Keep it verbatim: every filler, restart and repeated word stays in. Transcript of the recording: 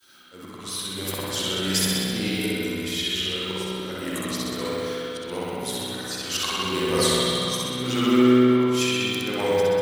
Wykorzystują że jest mniej, myślę, że osób nie korzystają z bloków, z aplikacji, szkoły nie pracują, żeby robić remonty.